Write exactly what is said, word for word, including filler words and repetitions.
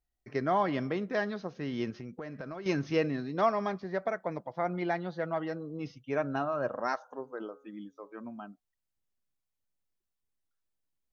Que no, y en veinte años así, y en cincuenta, ¿no? Y en cien, y no, no manches, ya para cuando pasaban mil años ya no había ni siquiera nada de rastros de la civilización humana.